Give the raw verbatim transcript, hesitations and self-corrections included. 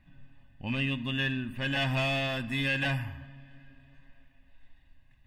ومن يضلل فلا هادي له.